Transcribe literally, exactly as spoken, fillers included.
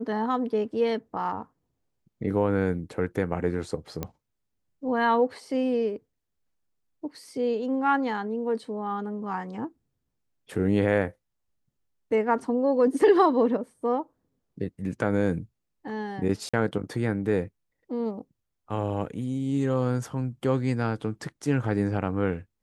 네, 한번 얘기해봐. 이거는 절대 말해줄 수 없어. 뭐야, 혹시, 혹시 인간이 아닌 걸 좋아하는 거 아니야? 조용히 해. 내가 전국을 찔러버렸어? 일- 일단은 응, 내 취향은 좀 특이한데, 응, 어, 이런 성격이나 좀 특징을 가진 사람을